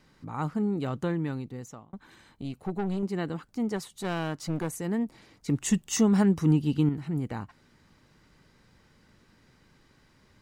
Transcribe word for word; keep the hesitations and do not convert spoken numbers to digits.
사십팔 명이 돼서 이 고공행진화 등 확진자 숫자 증가세는 지금 주춤한 분위기이긴 합니다.